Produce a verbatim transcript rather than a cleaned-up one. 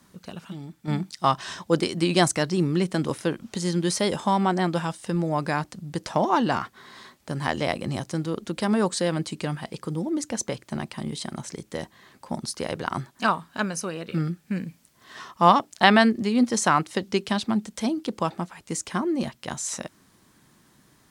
I alla fall. Mm, mm, ja, och det, det är ju ganska rimligt ändå, för precis som du säger, har man ändå haft förmåga att betala den här lägenheten, då, då kan man ju också även tycka de här ekonomiska aspekterna kan ju kännas lite konstiga ibland. Ja, ja men så är det ju. Mm. Mm. Ja, men det är ju intressant, för det kanske man inte tänker på att man faktiskt kan nekas